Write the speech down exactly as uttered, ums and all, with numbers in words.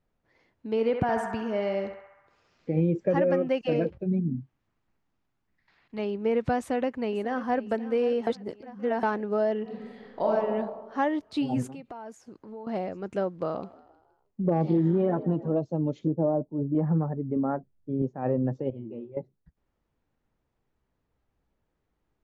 मेरे पास भी है। कहीं इसका हर जवाब बंदे के। सड़क तो नहीं? नहीं, मेरे पास सड़क नहीं है ना। हर बंदे, हर जानवर और हर चीज हाँ। के पास वो है, मतलब अ, बाप रे, ये आपने थोड़ा सा मुश्किल सवाल पूछ दिया, हमारे दिमाग की सारे नसें हिल गई है।